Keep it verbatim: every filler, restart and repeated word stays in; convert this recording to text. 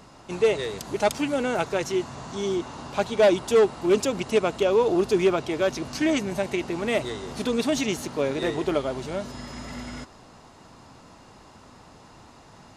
인데 예, 예. 다 풀면은 아까 이 바퀴가 이쪽 왼쪽 밑에 바퀴하고 오른쪽 위에 바퀴가 지금 풀려 있는 상태이기 때문에 예, 예. 구동에 손실이 있을 거예요. 근데 예, 못 올라가 보시면.